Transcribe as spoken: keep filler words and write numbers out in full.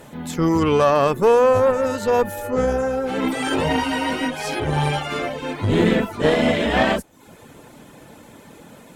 Two lovers are friends if they ask.